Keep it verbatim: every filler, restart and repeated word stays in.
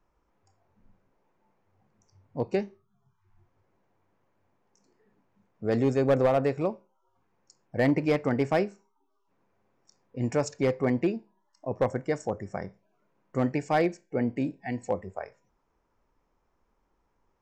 Okay, values एक बार दोबारा देख लो। रेंट की है ट्वेंटी फाइव, इंटरेस्ट की है ट्वेंटी और प्रॉफिट की है forty five. Twenty five, twenty and forty five.